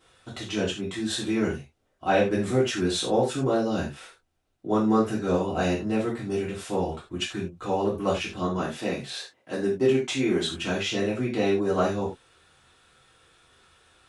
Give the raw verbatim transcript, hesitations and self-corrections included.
not to judge me too severely. I have been virtuous all through my life. One month ago I had never committed a fault which could call a blush upon my face, and the bitter tears which I shed every day will, I hope,